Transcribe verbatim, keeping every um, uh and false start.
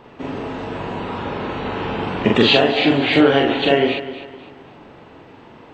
انت شايف شو شو هاي الحكاية؟